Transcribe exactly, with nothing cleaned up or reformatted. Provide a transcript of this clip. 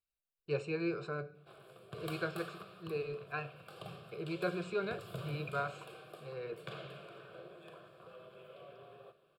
Y así, o sea, evitas, le, le, ah, evitas lesiones y vas... Eh,